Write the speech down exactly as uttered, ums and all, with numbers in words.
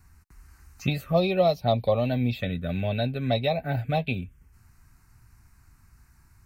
چیزهایی را از همکارانم میشنیدم مانند مگر احمقی؟